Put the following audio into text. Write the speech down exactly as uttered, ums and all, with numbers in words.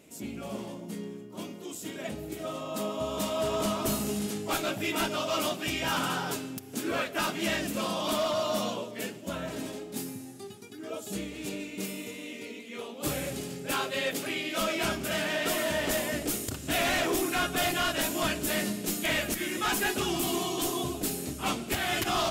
sino con tu silencio. Cuando encima todos los días lo estás viendo, que el pueblo sirio muera de frío y hambre. Es una pena de muerte que firmaste tú, aunque no